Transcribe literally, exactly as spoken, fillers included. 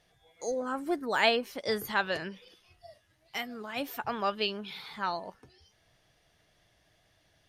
Love with life is heaven, and life unloving hell.